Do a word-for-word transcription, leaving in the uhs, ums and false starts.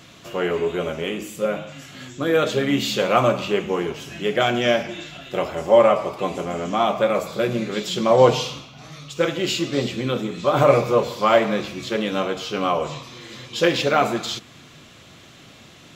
Twoje ulubione miejsce. No i oczywiście rano dzisiaj było już bieganie, trochę wora pod kątem M M A, a teraz trening wytrzymałości. czterdzieści pięć minut i bardzo fajne ćwiczenie na wytrzymałość. sześć razy trzy.